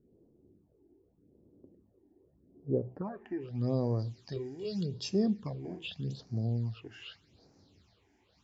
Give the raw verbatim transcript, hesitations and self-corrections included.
Я так и знала, ты мне ничем помочь не сможешь.